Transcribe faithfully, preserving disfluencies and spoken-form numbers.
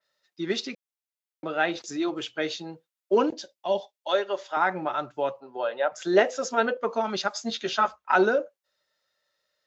die wichtigsten im Bereich S E O besprechen und auch eure Fragen beantworten wollen. Ihr habt es letztes Mal mitbekommen, ich habe es nicht geschafft, alle